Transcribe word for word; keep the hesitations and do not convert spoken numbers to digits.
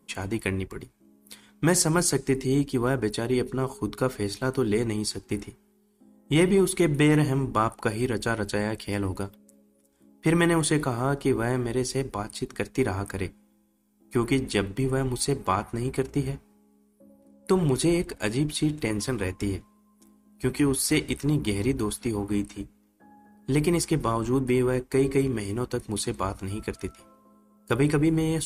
शादी करनी पड़ी। मैं समझ सकती थी कि वह बेचारी अपना खुद का फैसला तो ले नहीं सकती थी, यह भी उसके बेरहम बाप का ही रचा रचाया खेल होगा। फिर मैंने उसे कहा कि वह मेरे से बातचीत करती रहा करे, क्योंकि जब भी वह मुझसे बात नहीं करती है तो मुझे एक अजीब सी टेंशन रहती है, क्योंकि उससे इतनी गहरी दोस्ती हो गई थी, लेकिन इसके बावजूद भी वह कई कई महीनों तक मुझसे बात नहीं करती थी। कभी कभी मैं ये